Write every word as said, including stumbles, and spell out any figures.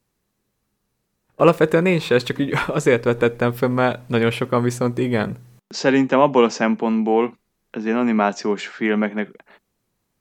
Alapvetően én sem, csak így azért vetettem föl, mert nagyon sokan viszont igen. Szerintem abból a szempontból ezért animációs filmeknek